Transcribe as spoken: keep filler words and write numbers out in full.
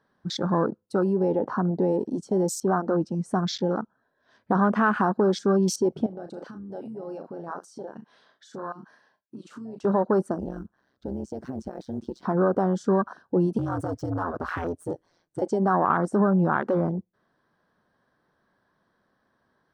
时候，就意味着他们对一切的希望都已经丧失了。然后他还会说一些片段，就他们的狱友也会聊起来，说你出狱之后会怎样，就那些看起来身体孱弱，但是说我一定要再见到我的孩子，再见到我儿子或者女儿的人。